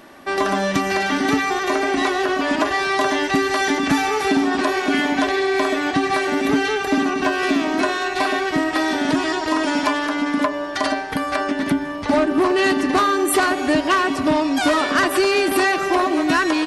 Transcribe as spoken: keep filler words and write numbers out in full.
قربونت بان صدقت بم تو عزیز خونمی